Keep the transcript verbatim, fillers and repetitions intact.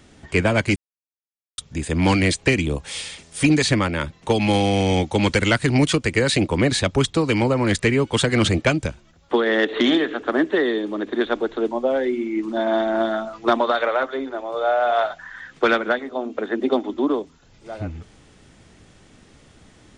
Quedada aquí, dice, Monesterio. Fin de semana, como, como te relajes mucho, te quedas sin comer. Se ha puesto de moda Monesterio, cosa que nos encanta. Pues sí, exactamente. Monesterio se ha puesto de moda y una, una moda agradable y una moda, pues la verdad que con presente y con futuro. La